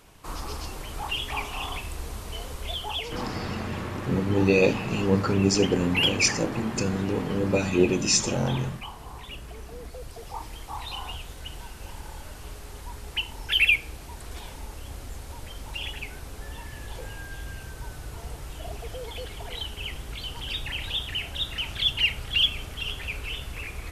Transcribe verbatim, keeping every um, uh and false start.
Uma mulher em uma camisa branca está pintando uma barreira de estrada.